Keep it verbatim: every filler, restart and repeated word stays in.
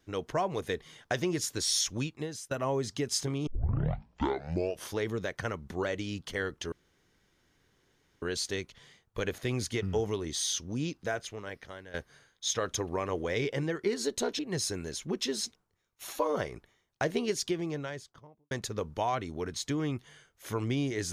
no problem with it. I think it's the sweetness that always gets to me. That malt flavor, that kind of bready characteristic. But if things get mm. overly sweet, that's when I kind of start to run away. And there is a touchiness in this, which is fine. I think it's giving a nice compliment to the body. What it's doing for me is